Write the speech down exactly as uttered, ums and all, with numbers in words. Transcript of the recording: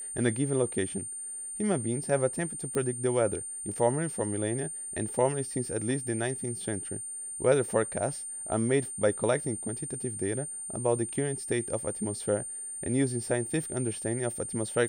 and a given location. Human beings have attempted to predict the weather, informally for millennia and formally since at least the nineteenth century. Weather forecasts are made by collecting quantitative data about the current state of atmosphere and using scientific understanding of atmospheric